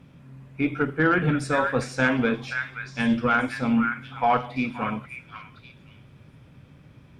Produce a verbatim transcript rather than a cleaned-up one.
He prepared himself a sandwich and drank some hot tea from it.